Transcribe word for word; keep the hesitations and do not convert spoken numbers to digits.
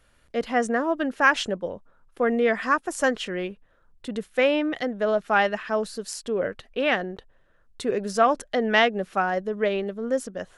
It has now been fashionable for near half a century to defame and vilify the House of Stuart, and to exalt and magnify the reign of Elizabeth.